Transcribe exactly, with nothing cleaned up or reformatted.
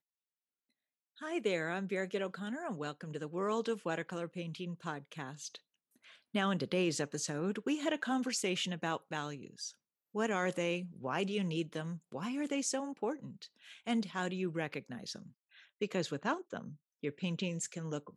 Hi there, I'm Birgit O'Connor, and welcome to the World of Watercolor Painting podcast. Now, in today's episode, we had a conversation about values. What are they? Why do you need them? Why are they so important? And how do you recognize them? Because without them, your paintings can look